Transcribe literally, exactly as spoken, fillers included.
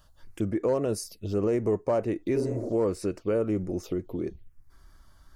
To be honest, the Labour Party isn't worth that valuable three quid.